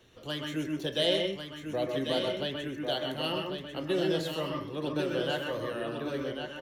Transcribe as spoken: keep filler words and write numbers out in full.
Plain Truth Today, brought to you by the plain truth dot com. I'm doing this from a little bit of an echo here. I'm doing an echo.